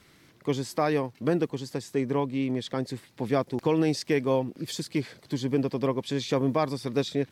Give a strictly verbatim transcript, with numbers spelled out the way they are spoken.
korzystają, będą korzystać z tej drogi mieszkańców powiatu kolneńskiego i wszystkich, którzy będą tą drogą przejść. Chciałbym bardzo serdecznie